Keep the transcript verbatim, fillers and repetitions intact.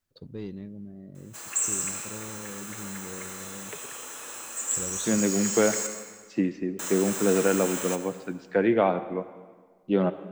Sto bene come sistema, però dipende... Cioè, dipende comunque... Sì, sì, perché comunque la sorella ha avuto la forza di scaricarlo. Io una...